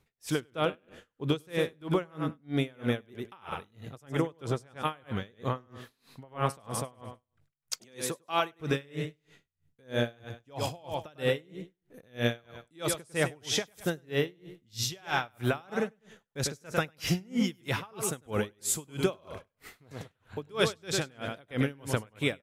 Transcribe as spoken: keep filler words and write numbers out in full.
slutar. Och då, säger, då börjar han mer och mer bli arg. Alltså han gråter och så säger han arg på mig. Och han, vad var han sa? Han sa, jag är så arg på dig. Eh, jag hatar dig. Eh, jag ska säga håll käften till dig. Jävlar. Jag ska sätta en kniv i halsen på dig så du dör. Och då, då känner jag, okej, okay, men nu måste jag markera.